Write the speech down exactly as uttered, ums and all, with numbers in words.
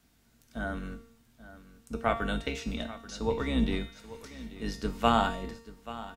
um, um, the proper notation yet. So what we're going to do is divide